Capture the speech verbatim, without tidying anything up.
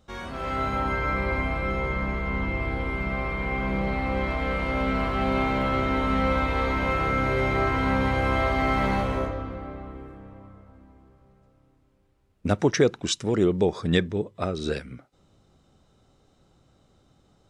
Na počiatku stvoril Boh nebo a zem.